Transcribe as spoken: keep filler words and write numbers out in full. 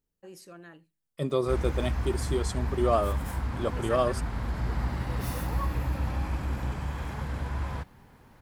adicional. Entonces te tenés que ir sí o sí a un privado. Y los privados Exactamente.